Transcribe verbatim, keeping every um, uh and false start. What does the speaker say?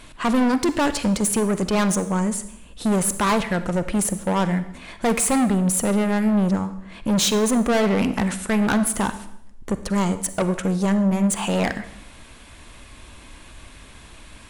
Having looked about him to see where the damsel was, he espied her above a piece of water, like sunbeams threaded on a needle, and she was embroidering at a frame on stuff, the threads of which were young men's hair.